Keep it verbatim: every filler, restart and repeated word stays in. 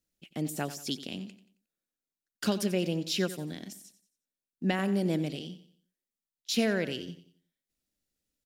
and self-seeking, cultivating cheerfulness, magnanimity, charity,